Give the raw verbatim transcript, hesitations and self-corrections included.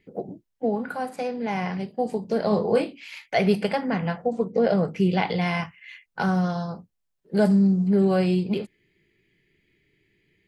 cũng muốn coi xem là cái khu vực tôi ở ấy, tại vì cái căn bản là khu vực tôi ở thì lại là ờ, gần người địa